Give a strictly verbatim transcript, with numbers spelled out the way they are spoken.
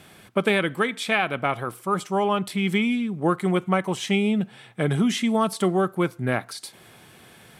But they had a great chat about her first role on T V, working with Michael Sheen, and who she wants to work with next.